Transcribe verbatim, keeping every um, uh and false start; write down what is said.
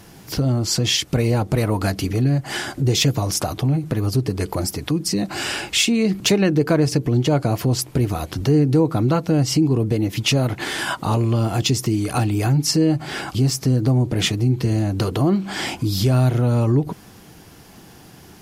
să-și preia prerogativele de șef al statului, prevăzute de Constituție, și cele de care se plângea că a fost privat. De, deocamdată, singurul beneficiar al acestei alianțe este domnul președinte Dodon, iar lucrul